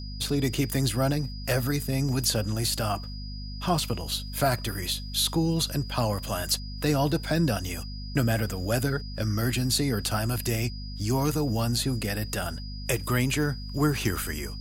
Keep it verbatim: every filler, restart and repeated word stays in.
to keep things running, everything would suddenly stop. Hospitals, factories, schools, and power plants, they all depend on you. No matter the weather, emergency, or time of day, you're the ones who get it done. At Grainger, we're here for you